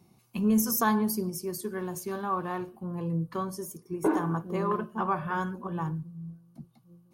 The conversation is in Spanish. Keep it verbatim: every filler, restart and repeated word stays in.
En esos años inició su relación laboral con el entonces ciclista amateur Abraham Holland.